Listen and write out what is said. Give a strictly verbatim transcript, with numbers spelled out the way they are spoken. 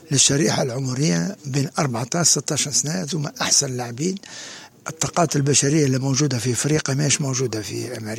للشريحة العمرية بين أربعة عشر ستة عشر سنة، ثم أحسن لاعبين. الطاقات البشرية اللي موجودة في أفريقيا مش موجودة في أمريكا.